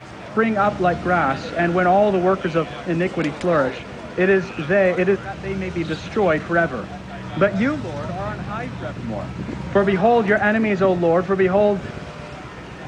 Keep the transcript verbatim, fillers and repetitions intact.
spring up like grass, and when all the workers of iniquity flourish, it is they, it is that they may be destroyed forever. But you, Lord, are on high forevermore. For behold your enemies, O Lord, for behold